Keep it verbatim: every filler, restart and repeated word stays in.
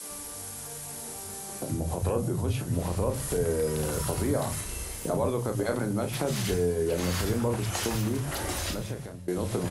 المخاطرات بيخش في مخاطرات فظيعه يعني. برضه كان بيعمل مشهد يعني مشهدين برضه شفتهم ليه، مشهد كان بينط